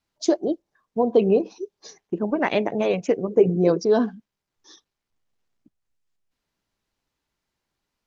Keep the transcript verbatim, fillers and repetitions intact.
chuyện ý, ngôn tình ý. Thì không biết là em đã nghe đến chuyện ngôn tình nhiều chưa?